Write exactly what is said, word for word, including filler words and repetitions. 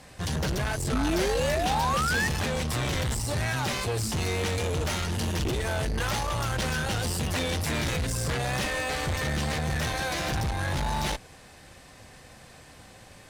And that's what I realize, just do it to yourself, just you. You're no one else, you do it to yourself.